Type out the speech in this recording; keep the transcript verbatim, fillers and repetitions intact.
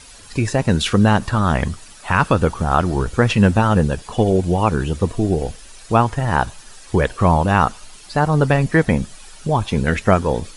Sixty seconds from that time, half of the crowd were threshing about in the cold waters of the pool, while Tad, who had crawled out, sat on the bank dripping, watching their struggles.